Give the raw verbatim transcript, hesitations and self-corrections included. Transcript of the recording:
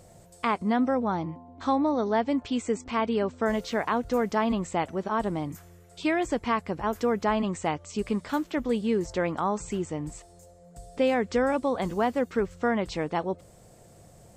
At number one. Homel eleven pieces Patio Furniture Outdoor Dining Set with Ottoman. Here is a pack of outdoor dining sets you can comfortably use during all seasons. They are durable and weatherproof furniture that will